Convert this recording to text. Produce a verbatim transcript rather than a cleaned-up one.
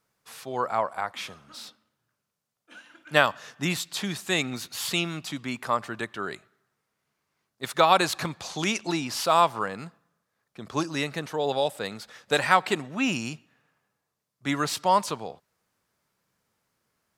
for our actions. Now, these two things seem to be contradictory. If God is completely sovereign, completely in control of all things, then how can we be responsible?